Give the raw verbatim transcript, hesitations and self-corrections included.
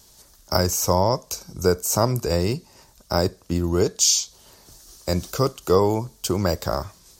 I thought that someday I'd be rich and could go to Mecca.